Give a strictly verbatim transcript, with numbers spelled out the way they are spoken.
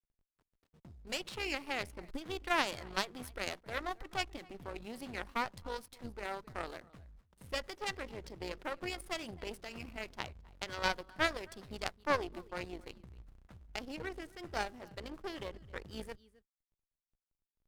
Make sure your hair is completely dry and lightly spray a thermal protectant before using your Hot Tools two-barrel curler. Set the temperature to the appropriate setting based on your hair type, and allow the curler to heat up fully before using. A heat-resistant glove has been included for ease of